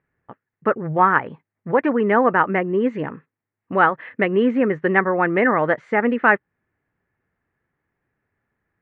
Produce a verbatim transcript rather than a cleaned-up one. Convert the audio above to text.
But why? What do we know about magnesium? Well, magnesium is the number one mineral that seventy-five